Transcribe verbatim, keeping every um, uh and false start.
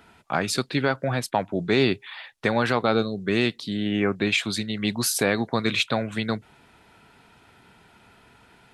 Aí se eu tiver com respawn pro B, tem uma jogada no B que eu deixo os inimigos cegos quando eles estão vindo